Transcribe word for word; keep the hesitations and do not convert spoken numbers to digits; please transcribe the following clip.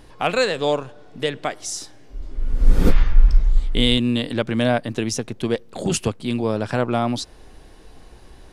alrededor del país. En la primera entrevista que tuve justo aquí en Guadalajara hablábamos